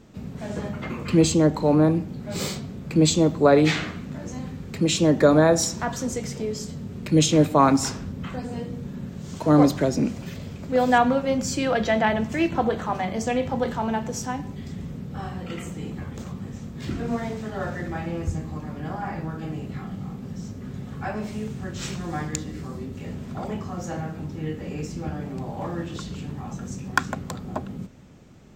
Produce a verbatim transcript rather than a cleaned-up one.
Present. Commissioner Coleman. Present. Commissioner Paletti. Present. Commissioner Gomez. Absence excused. Commissioner Fons. Present. Quorum is present. We will now move into agenda item three, public comment. Is there any public comment at this time? Uh, it's the accounting office. Good morning. For the record, my name is Nicole Ramanilla. I work in the accounting office. I have a few purchasing reminders before we begin. Only clubs that have completed the A S U N renewal or registration process can receive one.